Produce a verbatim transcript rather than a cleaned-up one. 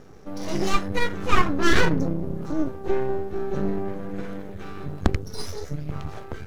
Ele é observado.